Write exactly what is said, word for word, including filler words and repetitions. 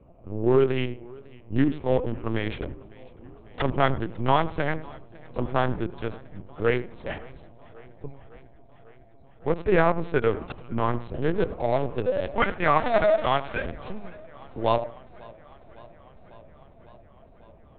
worthy, useful information. Sometimes it's nonsense, sometimes it's just great sense. What's the opposite of nonsense? Is it all today? What's the opposite of nonsense? Well,